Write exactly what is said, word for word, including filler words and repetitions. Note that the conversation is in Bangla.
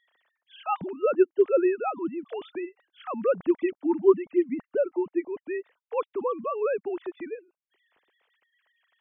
রাজত্বকালে রাঘবী ফসলে সাম্রাজ্যকে পূর্ব দিকে বিস্তার করতে করতে বর্তমান বাংলায় পৌঁছেছিলেন।